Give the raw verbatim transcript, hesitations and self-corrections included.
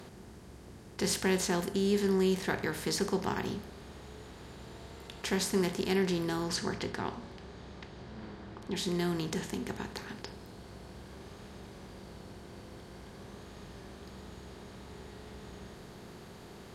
to spread itself evenly throughout your physical body, trusting that the energy knows where to go. There's no need to think about that.